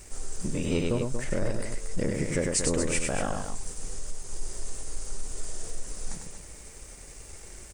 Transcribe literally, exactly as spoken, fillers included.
Vehicle, truck, there's your truck storage file.